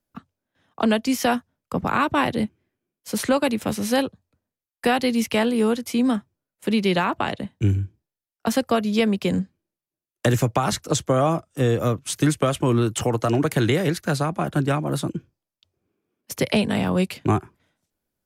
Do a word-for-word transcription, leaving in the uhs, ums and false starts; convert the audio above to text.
Og når de så går på arbejde, så slukker de for sig selv, gør det, de skal i otte timer, fordi det er et arbejde. Mm. Og så går de hjem igen. Er det for barskt at spørge øh, og stille spørgsmålet, tror du, der er nogen, der kan lære at elske deres arbejde, når de arbejder sådan? Det aner jeg jo ikke. Nej.